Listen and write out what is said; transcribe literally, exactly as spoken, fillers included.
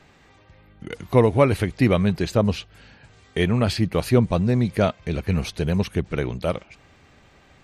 Con lo cual, efectivamente, estamos en una situación pandémica en la que nos tenemos que preguntar